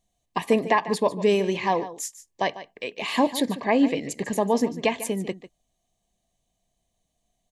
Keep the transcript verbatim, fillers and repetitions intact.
I think that was what really helped. Like, it helped with my cravings because I wasn't getting the